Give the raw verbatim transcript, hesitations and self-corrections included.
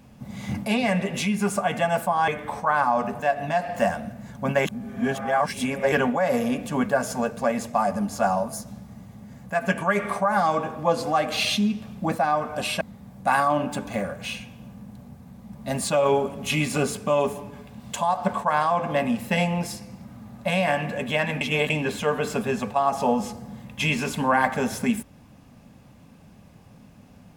And Jesus identified crowd that met them when they get away to a desolate place by themselves. That the great crowd was like sheep without a shepherd, bound to perish. And so Jesus both taught the crowd many things, and again, initiating the service of his apostles, Jesus miraculously